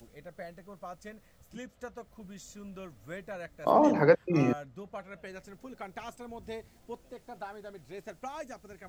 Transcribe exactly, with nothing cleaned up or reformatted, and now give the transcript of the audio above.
এটা প্যান্টটা কেমন পাচ্ছেন, স্লিপসটা তো খুবই সুন্দর ওয়েটার একটা স্লিপ, আর দোপাট্টাটা পেয়ে যাচ্ছেন ফুল কন্ট্রাস্টের মধ্যে। প্রত্যেকটা দামি দামি ড্রেসের প্রাইস আপনাদের